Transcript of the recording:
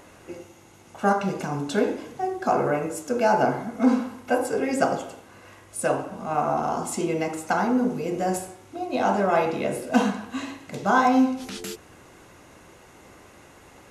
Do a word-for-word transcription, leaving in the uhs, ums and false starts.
crackly country and colorings together. That's the result. So uh, I'll see you next time with uh, many other ideas. Goodbye!